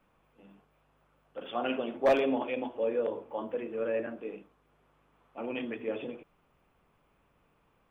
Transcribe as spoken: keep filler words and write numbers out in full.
eh, personal con el cual hemos, hemos podido contar y llevar adelante algunas investigaciones que